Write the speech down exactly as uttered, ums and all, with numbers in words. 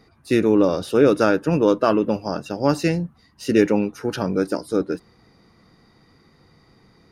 记录了所有在中国大陆动画小花仙系列中出场的角色的